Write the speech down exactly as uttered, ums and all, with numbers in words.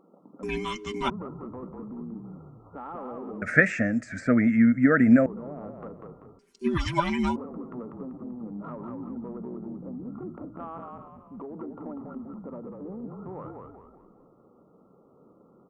efficient, so we, you, you already know. You really want to know?